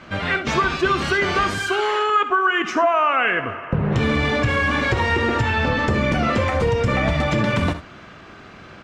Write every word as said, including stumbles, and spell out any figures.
Introducing the Slippery Tribe!